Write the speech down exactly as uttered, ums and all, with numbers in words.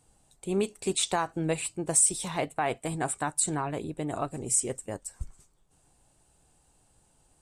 Die Mitgliedstaaten möchten, dass Sicherheit weiterhin auf nationaler Ebene organisiert wird.